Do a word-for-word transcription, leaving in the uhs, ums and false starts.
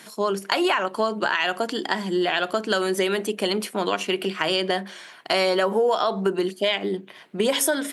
خالص. أي علاقات بقى، علاقات الأهل، علاقات لو زي ما أنتِ اتكلمتِ في موضوع شريك الحياة ده، آآ لو هو أب بالفعل، بيحصل